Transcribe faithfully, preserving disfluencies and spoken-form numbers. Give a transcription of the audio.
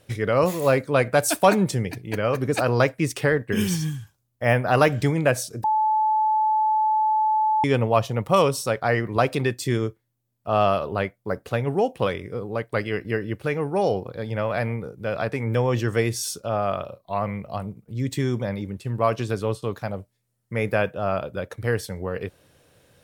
you know, like like that's fun to me, you know, because I like these characters and I like doing that. In the Washington Post, like I likened it to uh like like playing a role play, like like you're you're you're playing a role, you know. And the, I think Noah Gervais uh on on YouTube and even Tim Rogers has also kind of made that uh that comparison where it